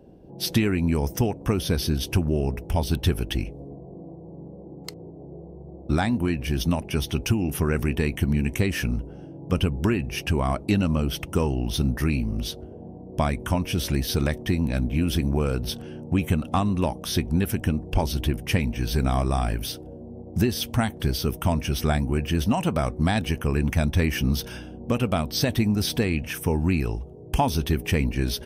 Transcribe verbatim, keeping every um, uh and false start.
steering your thought processes toward positivity. Language is not just a tool for everyday communication, but a bridge to our innermost goals and dreams. By consciously selecting and using words, we can unlock significant positive changes in our lives. This practice of conscious language is not about magical incantations, but about setting the stage for real, positive changes